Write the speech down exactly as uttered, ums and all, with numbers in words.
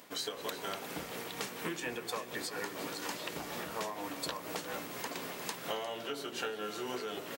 Stuff like that. Who'd you end up talking to? So how long were you talking to them? Um, just the trainers. It wasn't